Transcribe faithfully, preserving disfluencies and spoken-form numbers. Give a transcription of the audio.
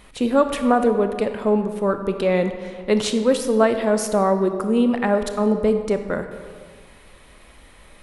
She hoped her mother would get home before it began, and she wished the lighthouse star would gleam out on the Big Dipper.